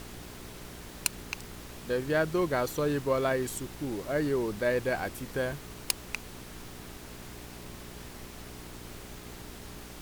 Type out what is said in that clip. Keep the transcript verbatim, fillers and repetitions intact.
Ɖevia do gasɔ yibɔ la yi suku eye wòdae ɖe ati te.